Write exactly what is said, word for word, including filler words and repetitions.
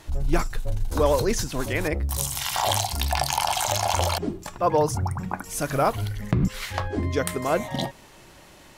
Yuck. Well, at least it's organic. Bubbles. Suck it up. Inject the mud.